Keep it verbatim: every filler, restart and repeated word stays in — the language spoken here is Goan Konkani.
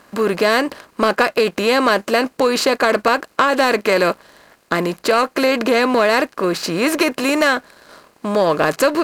भुरग्यान म्हाका एटीएमांतल्यान पयशे काडपाक आदार केलो आनी चॉकलेट घे म्हळ्यार कशीच घेतली ना. मोगाचो